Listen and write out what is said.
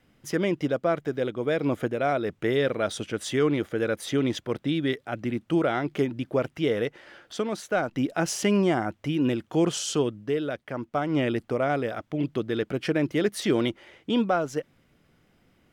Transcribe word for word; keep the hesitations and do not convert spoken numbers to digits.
finanziamenti da parte del governo federale per associazioni o federazioni sportive, addirittura anche di quartiere, sono stati assegnati nel corso della campagna elettorale appunto delle precedenti elezioni in base